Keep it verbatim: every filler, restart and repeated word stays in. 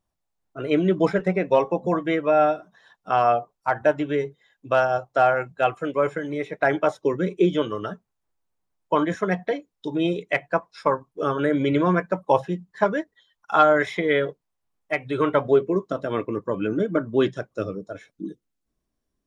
মানে এমনি বসে থেকে গল্প করবে বা আড্ডা দিবে বা তার গার্লফ্রেন্ড বয়ফ্রেন্ড নিয়ে এসে টাইম পাস করবে এই জন্য না। কন্ডিশন একটাই, তুমি এক কাপ মানে মিনিমাম এক কাপ কফি খাবে আর সে এক দুই ঘন্টা বই পড়ুক, তাতে আমার কোনো প্রবলেম নেই, বাট বই থাকতে হবে তার সামনে।